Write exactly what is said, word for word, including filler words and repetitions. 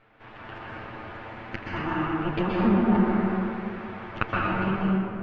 I don't remember. I